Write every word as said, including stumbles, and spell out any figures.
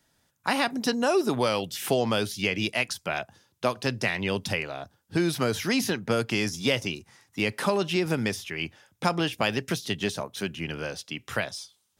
I happen to know the world's foremost Yeti expert, Doctor Daniel Taylor, whose most recent book is Yeti, The Ecology of a Mystery, published by the prestigious Oxford University Press.